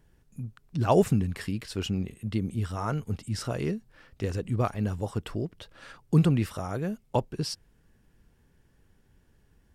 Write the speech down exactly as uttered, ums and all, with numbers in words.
laufenden Krieg zwischen dem Iran und Israel, der seit über einer Woche tobt, und um die Frage, ob es